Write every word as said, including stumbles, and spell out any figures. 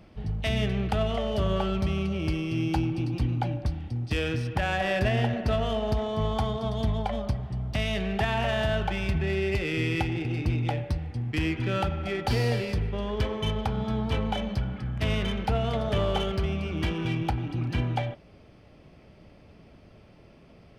And call me, just dial and call, and I'll be there. Pick up your telephone and call me.